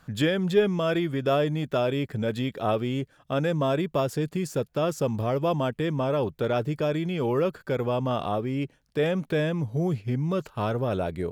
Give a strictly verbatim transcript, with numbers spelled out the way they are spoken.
જેમ જેમ મારી વિદાયની તારીખ નજીક આવી અને મારી પાસેથી સત્તા સંભાળવા માટે મારા ઉત્તરાધિકારીની ઓળખ કરવામાં આવી તેમ તેમ હું હિંમત હારવા લાગ્યો.